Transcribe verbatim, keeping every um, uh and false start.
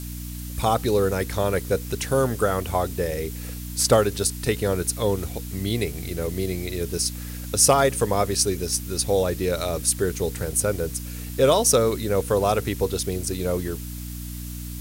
popular and iconic that the term Groundhog Day started just taking on its own meaning, you know, meaning, you know, this, aside from obviously this, this whole idea of spiritual transcendence, it also, you know, for a lot of people just means that, you know, you're